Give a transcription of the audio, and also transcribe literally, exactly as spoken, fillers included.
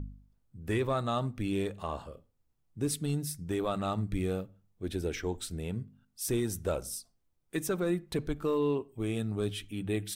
Devanam Piye Aha. This means Devanam Piya, which is Ashok's name, says thus. It's a very typical way in which edicts